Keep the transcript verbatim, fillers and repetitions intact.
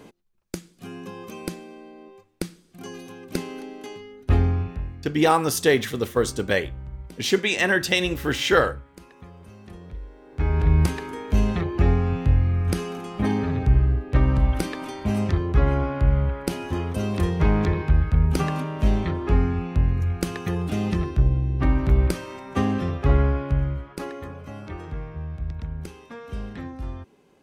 to be on the stage for the first debate. It should be entertaining for sure.